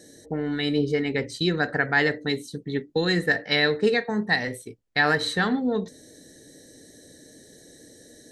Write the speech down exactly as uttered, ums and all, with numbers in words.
com uma energia negativa, trabalha com esse tipo de coisa, é o que que acontece? Ela chama um